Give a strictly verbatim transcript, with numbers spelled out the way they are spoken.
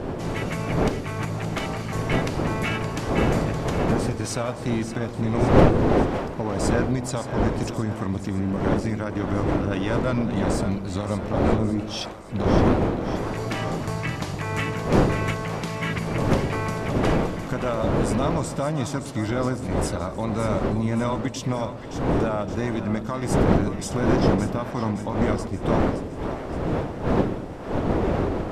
deset sati i pet minuta. Ovo je Sedmica, političko-informativni magazin Radio Beograda jedan. Ja sam Zoran Plavanović. Kada znamo stanje srpskih železnica, onda nije neobično da David McAllister sledećom metaforom objasni to.